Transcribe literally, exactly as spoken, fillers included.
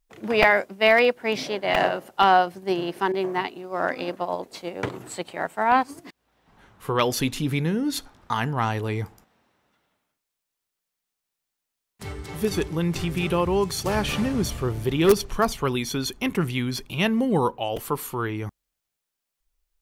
we are very appreciative of the funding that you were able to secure for us. For L C T V News, I'm Riley. Visit lin t v dot org slash news for videos, press releases, interviews, and more, all for free.